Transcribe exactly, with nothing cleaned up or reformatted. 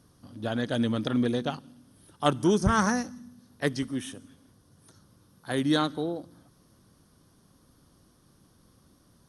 जाने का निमंत्रण मिलेगा। और दूसरा है एग्जीक्यूशन, आइडिया को